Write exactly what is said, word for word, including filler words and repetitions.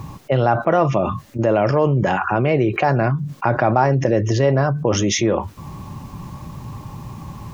En la prova de la ronda americana acabà en tretzena posició.